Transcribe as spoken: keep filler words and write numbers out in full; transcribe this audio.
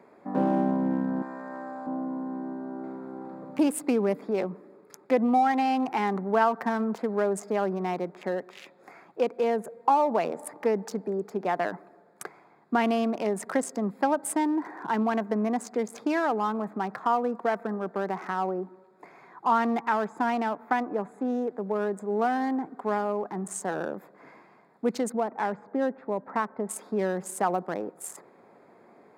Peace be with you. Good morning and welcome to Rosedale United Church. It is always good to be together. My name is Kristen Phillipson. I'm one of the ministers here along with my colleague, Reverend Roberta Howie. On our sign out front, you'll see the words learn, grow, and serve, which is what our spiritual practice here celebrates.